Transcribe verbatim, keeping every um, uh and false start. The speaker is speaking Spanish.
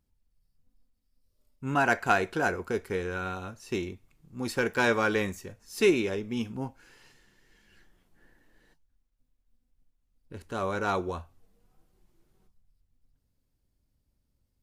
Maracay, claro que queda, sí, muy cerca de Valencia. Sí, ahí mismo estaba Aragua.